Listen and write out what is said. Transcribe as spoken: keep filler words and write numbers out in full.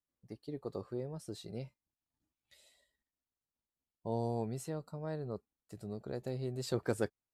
できること増えますしね。おー、お店を構えるのってどのくらい大変でしょうか、ざっ